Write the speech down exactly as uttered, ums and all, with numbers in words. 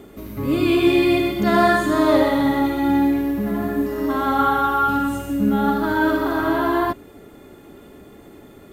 It doesn't cost much.